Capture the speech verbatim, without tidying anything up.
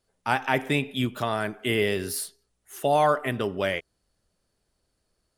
I, I think UConn is far and away